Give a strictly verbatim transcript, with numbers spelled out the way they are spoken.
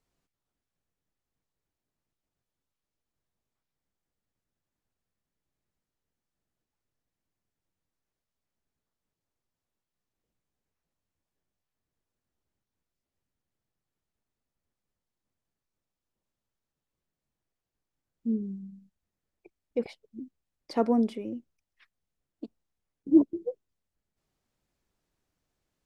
음, 역시 자본주의.